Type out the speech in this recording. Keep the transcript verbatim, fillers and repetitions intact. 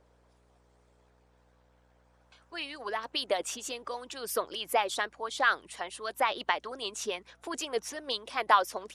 位于五拉壁的七仙宫就耸立在山坡上，传说在一百多年前，附近的村民看到从